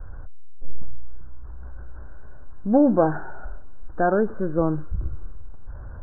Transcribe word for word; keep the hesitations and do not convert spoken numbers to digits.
Буба, второй сезон.